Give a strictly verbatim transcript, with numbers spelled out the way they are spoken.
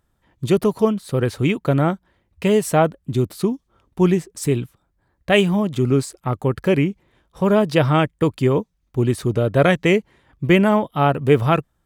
ᱡᱚᱛᱚᱠᱷᱚᱱ ᱥᱚᱨᱮᱥ ᱦᱩᱭᱩᱜ ᱠᱟᱱᱟ ᱠᱮᱭᱥᱟᱫᱼᱡᱩᱛᱥᱩ (ᱯᱩᱞᱤᱥ ᱥᱤᱞᱯᱚ), ᱛᱟᱭᱦᱳ ᱡᱩᱞᱩᱥ ᱟᱠᱚᱴ ᱠᱟᱹᱨᱤ ᱦᱚᱨᱟ ᱡᱟᱦᱟᱸ ᱴᱳᱠᱤᱭᱳ ᱯᱩᱞᱤᱥ ᱦᱩᱫᱟᱹ ᱫᱟᱨᱟᱭ ᱛᱮ ᱵᱮᱱᱟᱣ ᱟᱨ ᱵᱮᱣᱦᱟᱨ